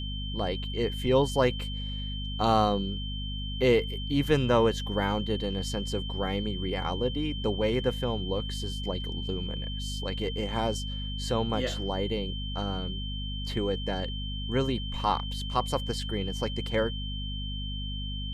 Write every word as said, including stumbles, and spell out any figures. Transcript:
Like, it feels like, um, it, even though it's grounded in a sense of grimy reality, the way the film looks is, like, luminous. Like, it, it has so much yeah. lighting, um, to it that really pops, pops off the screen. It's like the character